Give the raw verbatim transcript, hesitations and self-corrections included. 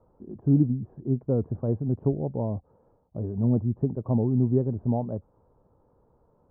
tydeligvis ikke været tilfredse med Thorup, og, og nogle af de ting, der kommer ud nu, virker det som om, at